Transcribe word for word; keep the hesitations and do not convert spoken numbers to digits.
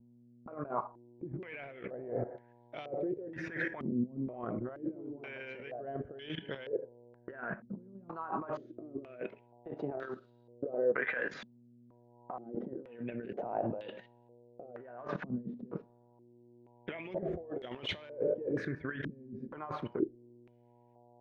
I don't know. Wait, I have it right here. Uh, three thirty-six point one one, right? That was the, the Grand Prix, right? Yeah. I'm not much of a fifteen hundred runner because uh, I can't really remember the time, but uh, yeah, that was a fun race too. But I'm looking forward to it. I'm going to try to get some three Ks, or not some three